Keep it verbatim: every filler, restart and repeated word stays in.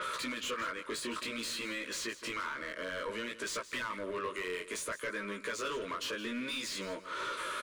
ultime giornate, in queste ultimissime settimane. Eh, ovviamente sappiamo quello che, che sta accadendo in casa Roma, c'è l'ennesimo